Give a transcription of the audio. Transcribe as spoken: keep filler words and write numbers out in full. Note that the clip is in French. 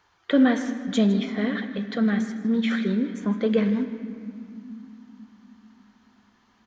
Thomas Jenifer et Thomas Mifflin sont également